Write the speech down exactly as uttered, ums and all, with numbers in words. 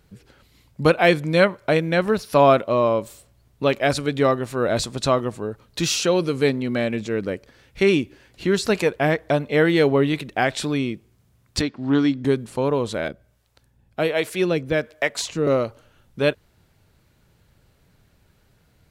But I've never, I never thought of, like, as a videographer, as a photographer, to show the venue manager, like, hey, here's like an an area where you could actually take really good photos at. I, I feel like that extra, that